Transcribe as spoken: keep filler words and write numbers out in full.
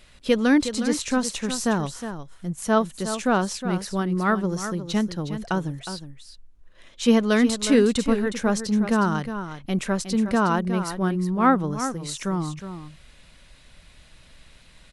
He had learned to distrust herself, and self-distrust makes one marvelously gentle with others. She had learned, too, to put her trust in God, and trust in God makes one marvelously strong.